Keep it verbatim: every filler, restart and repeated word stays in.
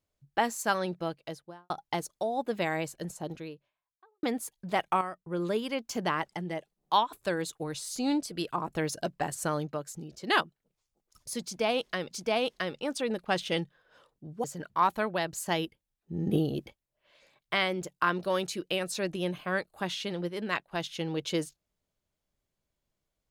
best-selling book, as well as all the various and sundry elements that are related to that and that authors or soon-to-be authors of best-selling books need to know. So today I'm today I'm answering the question, what does an author website need? And I'm going to answer the inherent question within that question, which is,